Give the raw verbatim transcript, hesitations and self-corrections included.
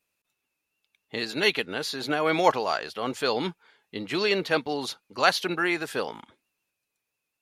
His nakedness is now immortalised on film in Julien Temple's Glastonbury the Film.